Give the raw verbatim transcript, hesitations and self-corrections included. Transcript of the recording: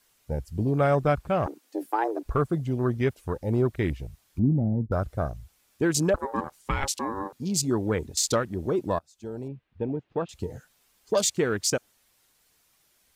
That's Blue Nile dot com to find the perfect jewelry gift for any occasion. Blue Nile dot com. There's never been a faster, easier way to start your weight loss journey than with PlushCare. PlushCare accepts